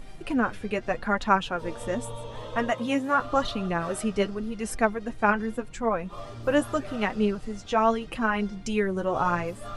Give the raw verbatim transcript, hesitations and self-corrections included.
We cannot forget that Kartashov exists, and that he is not blushing now as he did when he discovered the founders of Troy, but is looking at me with his jolly, kind, dear little eyes.